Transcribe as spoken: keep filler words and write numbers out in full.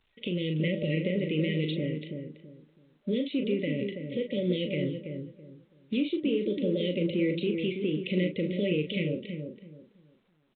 Clicking on Map Identity Management. Once you do that, click on Login. You should be able to log into your G P C Connect employee account.